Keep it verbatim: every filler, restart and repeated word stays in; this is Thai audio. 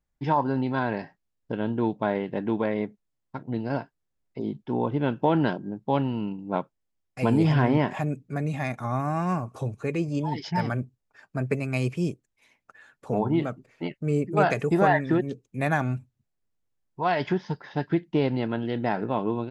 ชอบเรื่องนี้มากเลยตอนนั้นดูไปแต่ดูไปพักหนึ่งแล้วล่ะไอตัวที่มันปล้นอ่ะมันปล้นแบบไอ้มันนี่ฮันไฮอ่ะฮันมันนี่ไฮอ๋อผมเคยได้ยินใช่ใช่แต่มันมันเป็นยังไงพี่ผมโอ้ที่แบบนี่มีมีพี่ว่าพี่แต่ทุกคนว่าชุดแนะนว่าไอชุดสควิดเกมเนี่ยมันเรียนแบบหรือเปล่ารู้มัน